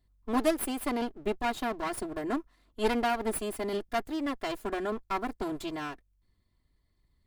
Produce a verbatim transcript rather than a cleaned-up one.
முதல் சீசனில் பிபாஷா பாசுவுடனும் இரண்டாவது சீசனில் கத்ரீனா கைஃபுடனும் அவர் தோன்றினார்.